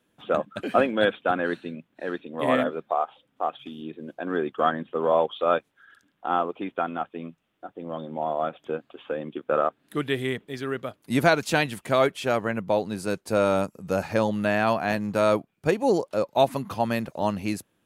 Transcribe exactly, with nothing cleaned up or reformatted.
So I think Murph's done everything everything right yeah. over the past past few years and, and really grown into the role. So, uh, look, he's done nothing nothing wrong in my eyes to, to see him give that up. Good to hear. He's a ripper. You've had a change of coach. Uh, Brendan Bolton is at uh, the helm now, and uh, people often comment on his